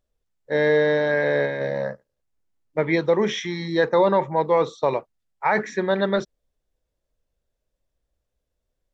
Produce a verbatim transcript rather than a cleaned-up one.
آه، ما بيقدروش يتوانوا في موضوع الصلاة، عكس ما انا مثلا